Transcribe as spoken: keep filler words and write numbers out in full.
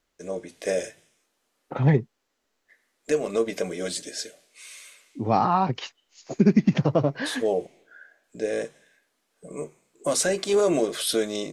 伸びて、はい。でも伸びてもよじですよ。うわあ、きついな。そう。で、うんまあ最近はもう普通に